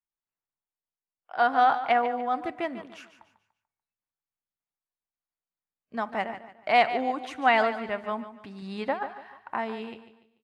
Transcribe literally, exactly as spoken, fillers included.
Aham, é o antepenúltimo. Não, pera. É, o último ela vira vampira, aí